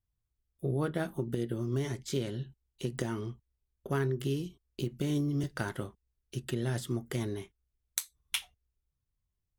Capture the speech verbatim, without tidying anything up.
Woda obedo me acel i gang kwangi i piny me kato i kilac mukene.